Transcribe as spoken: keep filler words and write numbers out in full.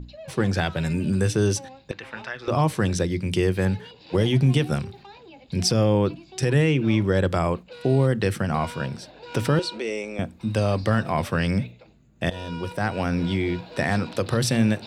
offerings happen, and this is the different types of offerings that you can give and where you can give them. And so today we read about four different offerings. The first being the burnt offering, and with that one, you the the person